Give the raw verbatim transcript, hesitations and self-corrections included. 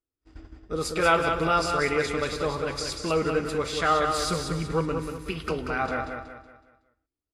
Let us get out of the blast radius where they still haven't exploded into a shower of cerebrum and fecal matter.